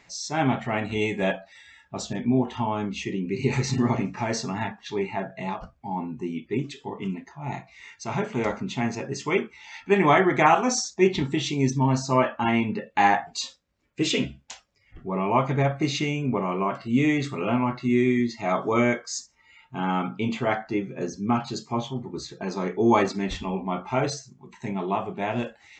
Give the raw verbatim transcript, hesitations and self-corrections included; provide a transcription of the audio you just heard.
so much rain here that I've spent more time shooting videos and writing posts than I actually have out on the beach or in the kayak. So hopefully I can change that this week. But anyway, regardless, Beach and Fishing is my site aimed at fishing. What I like about fishing, what I like to use, what I don't like to use, how it works. Um, interactive as much as possible, because as I always mention all of my posts, the thing I love about it